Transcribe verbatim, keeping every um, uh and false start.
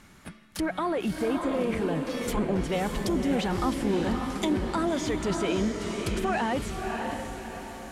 Door alle I T te regelen, van ontwerp tot duurzaam afvoeren en alles ertussenin, vooruit.